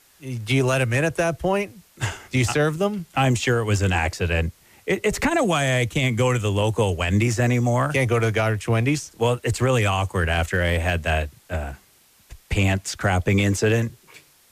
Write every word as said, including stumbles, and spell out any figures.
Do you let them in at that point? Do you serve them? I'm sure it was an accident. It, it's kind of why I can't go to the local Wendy's anymore. Can't go to the Goderich Wendy's? Well, it's really awkward after I had that uh, pants crapping incident.